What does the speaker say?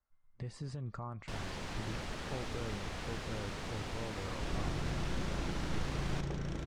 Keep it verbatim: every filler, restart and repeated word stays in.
This is in contrast to the "oh bird, oh bird, oh roller, oh roller".